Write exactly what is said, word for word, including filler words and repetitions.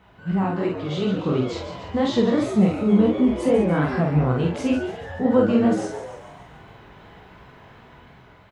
Radojke Živković, naše vrsne umetnice na harmonici, uvodi nas